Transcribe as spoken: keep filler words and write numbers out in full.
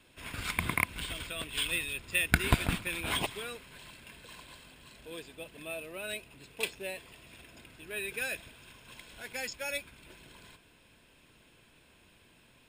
Sometimes you need it a tad deeper depending on the squirrel. Boys have got the motor running. Just push that. He's ready to go. Okay, Scotty.